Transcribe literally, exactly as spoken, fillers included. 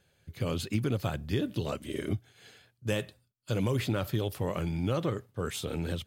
Because even if I did love you, that an emotion I feel for another person has